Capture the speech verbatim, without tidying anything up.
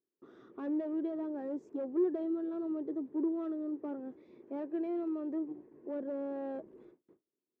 அந்த வீடியோ தான் गाइस. எவ்வளோ டைமண்ட்லாம் நம்ம கிட்ட புடுவானுங்கன்னு பாருங்க. ஏற்கனவே நம்ம வந்து ஒரு